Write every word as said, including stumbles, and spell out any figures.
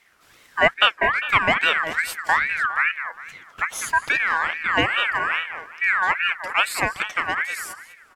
trois cent quatre-vingt-dix.